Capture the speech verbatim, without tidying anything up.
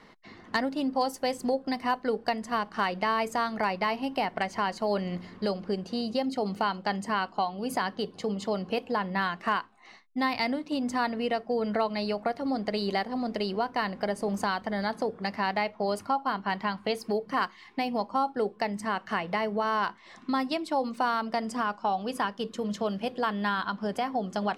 อนุทินโพสต์เฟซบุ๊กนะคะปลูกกัญชาขายได้สร้างรายได้ให้แก่ประชาชนลงพื้นที่เยี่ยมชมฟาร์มกัญชาของวิสาหกิจชุมชนเพชรล้านนาค่ะนายอนุทินชาญวีรกูลรองนายกรัฐมนตรีและรัฐมนตรีว่าการกระทรวงสาธารณสุขนะคะได้โพสต์ข้อความผ่านทาง Facebook ค่ะในหัวข้อปลูกกัญชาขายได้ว่ามาเยี่ยมชมฟาร์มกัญชาของวิสาหกิจชุมชนเพชรล้านนาอำเภอแจ้ห่มจังหวัด